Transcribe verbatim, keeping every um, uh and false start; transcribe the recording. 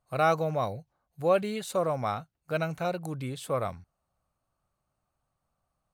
रागमआव वाडी स्वरमआ गोनांथार गुदि स्वरम।